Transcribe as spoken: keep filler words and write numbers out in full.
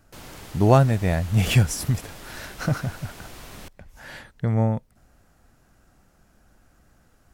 노안에 대한 얘기였습니다. 그 뭐